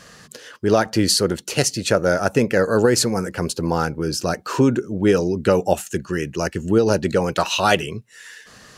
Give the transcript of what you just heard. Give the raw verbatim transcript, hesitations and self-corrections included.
We like to sort of test each other. I think a, a recent one that comes to mind was like, could Will go off the grid? Like if Will had to go into hiding,